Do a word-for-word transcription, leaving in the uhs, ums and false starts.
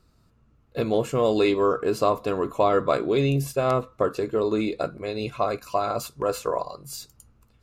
Emotional labor is often required by waiting staff, particularly at many high-class restaurants.